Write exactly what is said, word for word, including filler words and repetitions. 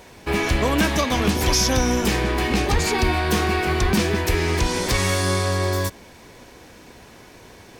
En attendant le prochain. Le prochain.